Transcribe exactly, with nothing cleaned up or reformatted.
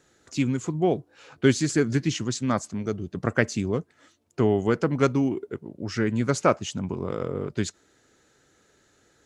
активный футбол. То есть если в две тысячи восемнадцатом году это прокатило, то в этом году уже недостаточно было. То есть